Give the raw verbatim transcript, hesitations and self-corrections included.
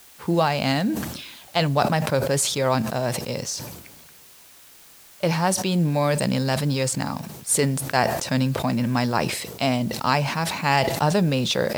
who I am and what my purpose here on earth is. It has been more than eleven years now since that turning point in my life, and I have had other major